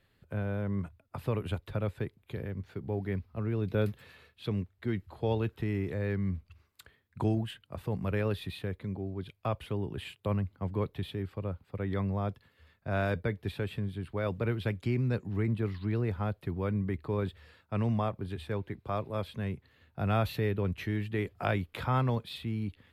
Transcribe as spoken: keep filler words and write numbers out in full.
Um, I thought it was a terrific um, football game. I really did. Some good quality um, goals. I thought Morelos' second goal was absolutely stunning, I've got to say, for a for a young lad. Uh, big decisions as well. But it was a game that Rangers really had to win, because I know Mark was at Celtic Park last night, and I said on Tuesday, I cannot see